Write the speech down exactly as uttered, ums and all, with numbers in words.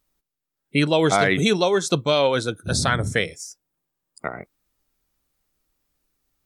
He lowers I, the he lowers the bow as a, a sign of faith. All right.